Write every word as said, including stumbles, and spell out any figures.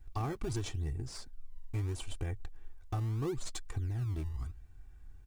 Our position is, in this respect, a most commanding one.